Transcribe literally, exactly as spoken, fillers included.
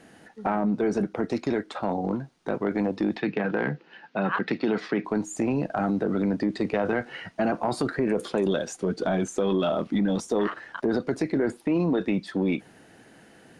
Um, there's a particular tone that we're going to do together, a particular frequency um, that we're going to do together. And I've also created a playlist, which I so love, you know, so there's a particular theme with each week.